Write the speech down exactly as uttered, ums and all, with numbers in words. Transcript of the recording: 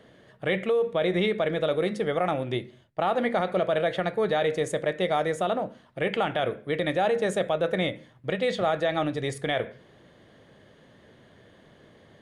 రిట్లు పరిధి పరిమితుల గురించి వివరణ ఉంది. ప్రాథమిక హక్కుల పరిరక్షణకు జారీ చేసే ప్రత్యేక ఆదేశాలను రిట్లు అంటారు. వీటిని జారీ చేసే పద్ధతిని బ్రిటిష్ రాజ్యాంగం నుంచి తీసుకున్నారు.